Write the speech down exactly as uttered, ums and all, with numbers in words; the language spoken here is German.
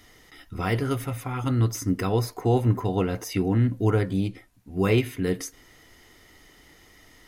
Weitere Verfahren nutzen Gauß-Kurvenkorrelationen oder die Wavelets.